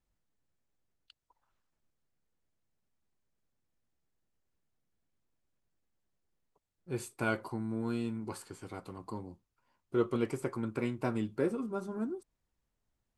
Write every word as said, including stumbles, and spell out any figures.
Está como en... Pues que hace rato no como. Pero ponle que está como en treinta mil pesos más o menos.